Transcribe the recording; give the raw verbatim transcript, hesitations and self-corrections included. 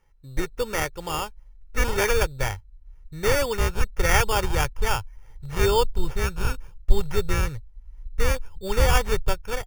वित्त मैह्कमा ढिल्लड़ लगदा ऐ। में उ'नें गी त्रै बारी आखेआ जे ओह् तुसें गी पुज्ज देन, ते उ'नें अजें तक्कर